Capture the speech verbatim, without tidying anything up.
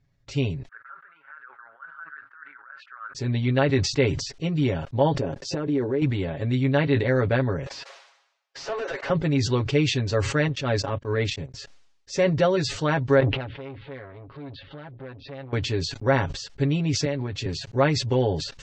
The company had over one hundred thirty restaurants in the United States, India, Malta, Saudi Arabia and the United Arab Emirates. Some of the company's locations are franchise operations. Sandella's Flatbread Café fare includes flatbread sandwiches, wraps, panini sandwiches, rice bowls,